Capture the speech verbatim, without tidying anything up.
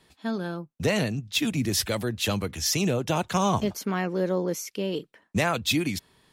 Hello. Then Judy discovered Chumba Casino dot com. It's my little escape. Now Judy's